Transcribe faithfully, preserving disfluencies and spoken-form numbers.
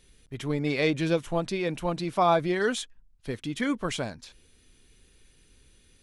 Between the ages of twenty and twenty-five years, fifty-two percent.